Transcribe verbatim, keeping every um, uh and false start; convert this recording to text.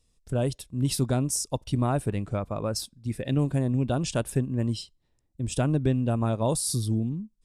vielleicht nicht so ganz optimal für den Körper, aber es, die Veränderung kann ja nur dann stattfinden, wenn ich imstande bin, da mal rauszuzoomen